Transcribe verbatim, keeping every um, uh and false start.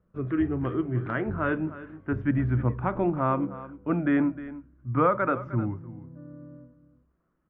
natürlich nochmal irgendwie reinhalten, dass wir diese Verpackung haben und den Burger dazu.